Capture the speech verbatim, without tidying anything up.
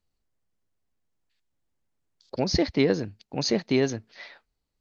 Com certeza, com certeza.